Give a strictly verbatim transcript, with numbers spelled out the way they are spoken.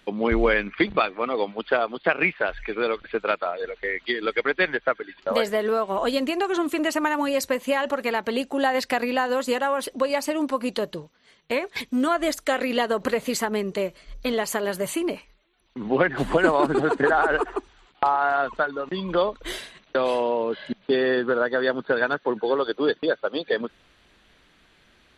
con muy buen feedback, bueno, con mucha, muchas risas, que es de lo que se trata, de lo que, lo que pretende esta película. Desde ¿vale? luego. Oye, entiendo que es un fin de semana muy especial porque la película Descarrilados, y ahora voy a ser un poquito tú, ¿eh? No ha descarrilado precisamente en las salas de cine. Bueno, bueno, vamos a esperar hasta el domingo, pero sí que es verdad que había muchas ganas por un poco lo que tú decías también, que hay muchas